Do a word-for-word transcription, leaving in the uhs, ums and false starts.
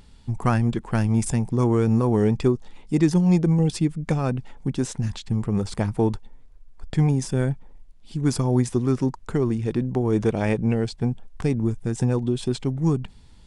From crime to crime he sank lower and lower, until it is only the mercy of God which has snatched him from the scaffold. But to me, sir, he was always the little curly-headed boy that I had nursed and played with as an elder sister would.